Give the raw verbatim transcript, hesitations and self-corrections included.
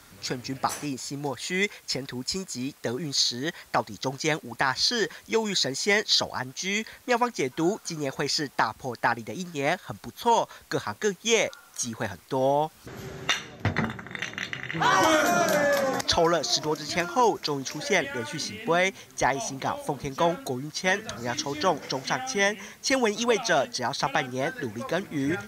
春军绑定心莫虚，前途清吉得运时，到底中间无大事，忧郁神仙守安居。妙方解读，今年会是大破大立的一年，很不错，各行各业机会很多。 抽了十多支签后，终于出现连续喜杯。嘉义新港奉天宫国运签同样抽中中上签，签文意味着只要上半年努力耕耘，